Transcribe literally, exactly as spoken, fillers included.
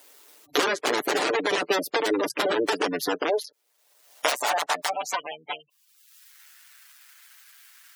¿Qué les parecerá algo de lo que esperan los clientes de nosotros? Pues ahora cantamos el veinte.